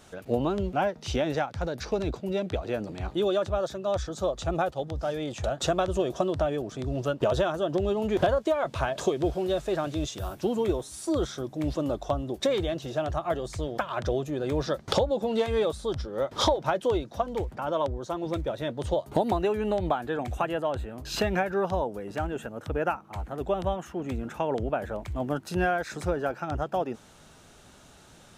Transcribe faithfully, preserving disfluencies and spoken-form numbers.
我们来体验一下它的车内空间表现怎么样。以我幺七八的身高实测，前排头部大约一拳，前排的座椅宽度大约五十一公分，表现还算中规中矩。来到第二排，腿部空间非常惊喜啊，足足有四十公分的宽度，这一点体现了它二九四五大轴距的优势。头部空间约有四指，后排座椅宽度达到了五十三公分，表现也不错。我蒙迪欧运动版这种跨界造型，掀开之后尾箱就显得特别大啊，它的官方数据已经超过了五百升。那我们今天来实测一下，看看它到底。